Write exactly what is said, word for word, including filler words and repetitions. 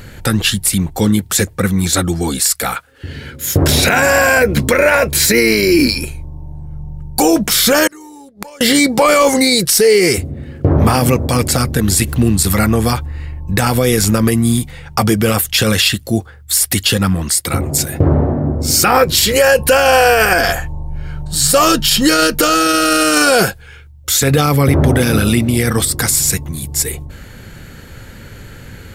tančícím koni před první řadu vojska. Vpřed, bratři! Kupředu, boží bojovníci! Mávl palcátem Zikmund z Vranova, dávaje znamení, aby byla v čele šiku vztyčena monstrance. Začněte! Začněte! Předávali podél linie rozkaz setníci.